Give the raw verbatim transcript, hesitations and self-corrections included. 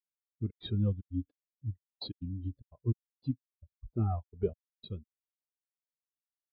Collectionneur de guitares, il possède une guitare automatique qui appartint à Robert Gibson.